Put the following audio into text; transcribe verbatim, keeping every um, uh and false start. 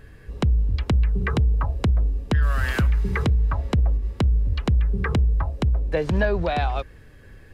Here I am. There's nowhere I